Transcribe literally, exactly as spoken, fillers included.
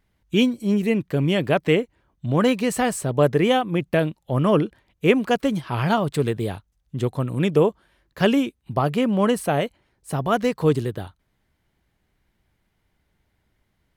ᱤᱧ ᱤᱧᱨᱮᱱ ᱠᱟᱹᱢᱤᱭᱟᱹ ᱜᱟᱛᱮ ᱢᱚᱬᱮ ᱜᱮᱥᱟᱭ ᱥᱟᱵᱟᱫ ᱨᱮᱭᱟᱜ ᱢᱤᱫᱴᱟᱝ ᱚᱱᱚᱞ ᱮᱢ ᱠᱟᱛᱮᱧ ᱦᱟᱦᱟᱲᱟ ᱚᱪᱚ ᱞᱮᱫᱮᱭᱟ ᱡᱚᱠᱷᱚᱱ ᱩᱱᱤ ᱫᱚ ᱠᱷᱟᱹᱞᱤ ᱵᱟᱜᱮ ᱢᱚᱬᱮ ᱥᱟᱭ ᱥᱟᱵᱟᱫ ᱮ ᱠᱷᱚᱡ ᱞᱮᱫᱟ ᱾